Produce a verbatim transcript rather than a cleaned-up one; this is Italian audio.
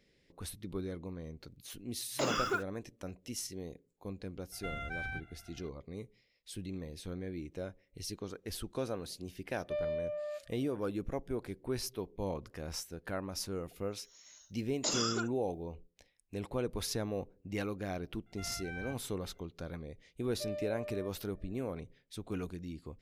questo tipo di argomento. Mi sono aperte veramente tantissime contemplazioni nell'arco di questi giorni su di me, sulla mia vita e su cosa, e su cosa hanno significato per me, e io voglio proprio che questo podcast Karma Surfers diventi un luogo nel quale possiamo dialogare tutti insieme, non solo ascoltare me. Io voglio sentire anche le vostre opinioni su quello che dico,